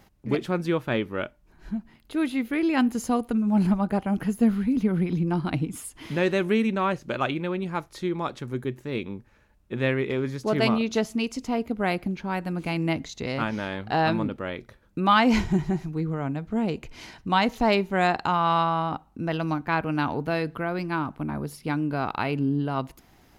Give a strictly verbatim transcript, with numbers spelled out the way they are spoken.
Which one's your favourite? George, you've really undersold them in one macaron because they're really, really nice. No, they're really nice, but like, you know, when you have too much of a good thing, there it was just well, too much. Well, then you just need to take a break and try them again next year. I know. Um, I'm on a break. My, we were on a break. My favourite are melon macarona, although growing up when I was younger, I loved